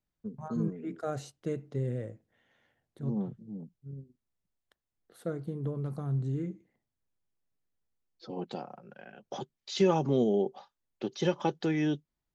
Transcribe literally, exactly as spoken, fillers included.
マンネリ化してて、ちょっと、うん、うん。うん、最近どんな感じ？そうだね。こっちはもう、どちらかという